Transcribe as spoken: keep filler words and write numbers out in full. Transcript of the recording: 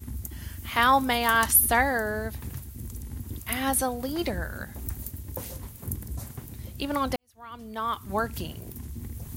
How may I serve as a leader? Even on days where I'm not working.